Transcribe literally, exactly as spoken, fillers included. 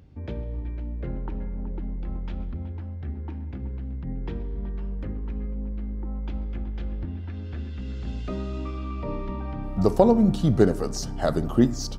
The following key benefits have increased.